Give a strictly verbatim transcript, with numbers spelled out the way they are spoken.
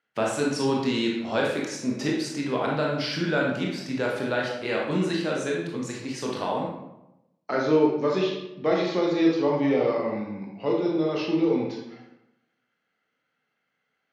Was sind so die häufigsten Tipps, die du anderen Schülern gibst, die da vielleicht eher unsicher sind und sich nicht so trauen? Also, was ich beispielsweise jetzt waren wir, ähm, heute in einer Schule und